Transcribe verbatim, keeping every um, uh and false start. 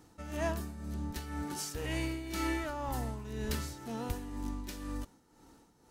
Say all is fine.